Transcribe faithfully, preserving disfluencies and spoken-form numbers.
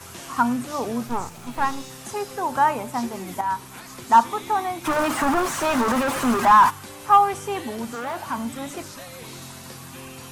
광주 오 도, 부산 칠 도가 예상됩니다. 낮부터는 기온이 조금씩 오르겠습니다. 서울 십오 도, 광주 십 도,